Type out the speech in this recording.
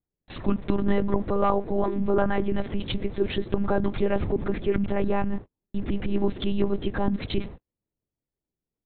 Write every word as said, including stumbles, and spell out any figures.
Скульптурная группа Лаукуан была найдена в тысяча пятьсот шестом году при раскопках терм Трояна, и Пипиевский ее Ватикан в честь